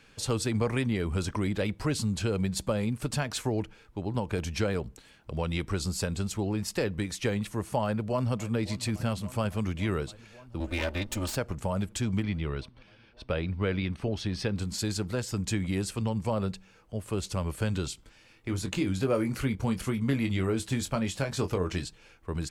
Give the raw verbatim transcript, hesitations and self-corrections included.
Jose Mourinho has agreed a prison term in Spain for tax fraud, but will not go to jail. A one-year prison sentence will instead be exchanged for a fine of one hundred eighty-two thousand five hundred euros that will be added to a separate fine of two million euros. Spain rarely enforces sentences of less than two years for non-violent or first-time offenders. He was accused of owing three point three million euros to Spanish tax authorities from his